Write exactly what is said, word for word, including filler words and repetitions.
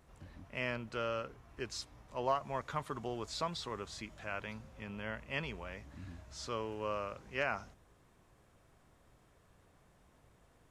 and uh, it's a lot more comfortable with some sort of seat padding in there anyway. Mm-hmm. So uh, yeah.